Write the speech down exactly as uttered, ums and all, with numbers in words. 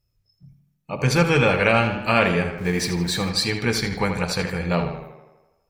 A pesar de la gran área de distribución siempre se encuentra cerca del lago.